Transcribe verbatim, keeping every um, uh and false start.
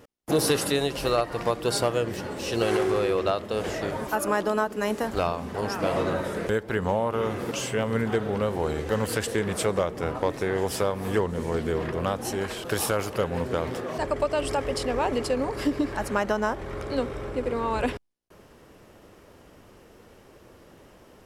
Nu se știe niciodată, poate o să avem și noi nevoie odată. Și... Ați mai donat înainte? Da, unsprezece am donat. E prima oară și am venit de bunăvoie, că nu se știe niciodată. Poate o să am eu nevoie de o donație și trebuie să ajutăm unul pe altul. Dacă pot ajuta pe cineva, de ce nu? Ați mai donat? Nu, e prima oară.